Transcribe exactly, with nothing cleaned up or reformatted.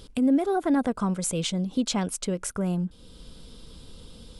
In the middle of another conversation, he chanced to exclaim,